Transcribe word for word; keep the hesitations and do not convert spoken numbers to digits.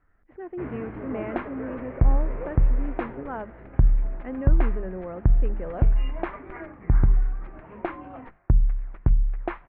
There's nothing due to a man whom he has all such reason to love, and no reason in the world to think ill of.